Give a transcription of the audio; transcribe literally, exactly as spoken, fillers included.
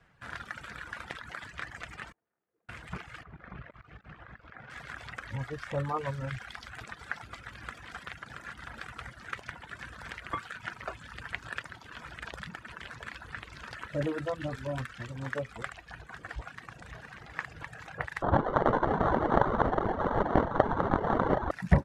Вот их сломала, наверное. Television da var. Television da var.